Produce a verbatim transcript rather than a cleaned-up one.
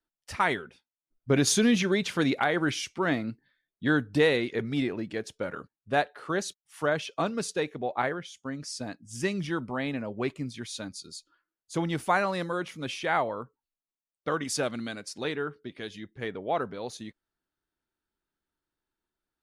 tired. But as soon as you reach for the Irish Spring, your day immediately gets better. That crisp, fresh, unmistakable Irish Spring scent zings your brain and awakens your senses. So when you finally emerge from the shower, thirty-seven minutes later, because you pay the water bill, so you